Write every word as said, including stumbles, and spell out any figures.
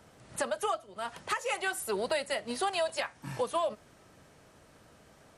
怎么做主呢？他现在就死无对证。你说你有讲，我说我。